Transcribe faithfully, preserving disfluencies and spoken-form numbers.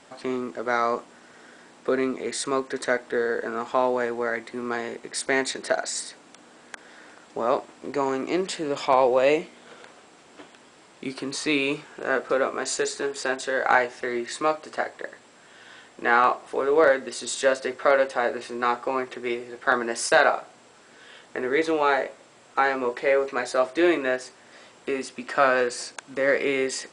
talking about putting a smoke detector in the hallway where I do my expansion test. Well, going into the hallway, you can see that I put up my System Sensor i three smoke detector. Now, for the word, this is just a prototype. This is not going to be the permanent setup. And the reason why I am okay with myself doing this is because there is